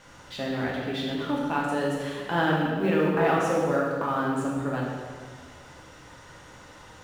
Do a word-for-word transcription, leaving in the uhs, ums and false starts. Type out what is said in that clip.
or education and health classes. Um, you know, I also work on some preventative